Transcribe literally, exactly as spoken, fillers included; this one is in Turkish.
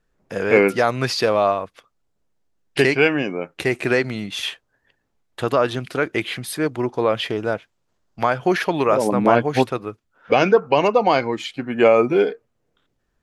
Evet, Evet. yanlış cevap. Kek, Kekre miydi? kekremiş. Tadı acımtırak ekşimsi ve buruk olan şeyler. Mayhoş olur Valla aslında, mayhoş mayhoş. tadı. Ben de bana da mayhoş gibi geldi.